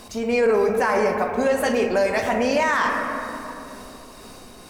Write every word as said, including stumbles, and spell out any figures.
ที่นี่รู้ใจอย่างกับเพื่อนสนิทเลยนะคะเนี่ย